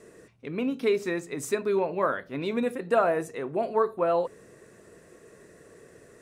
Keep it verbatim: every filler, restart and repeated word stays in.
In many cases, it simply won't work, and even if it does, it won't work well.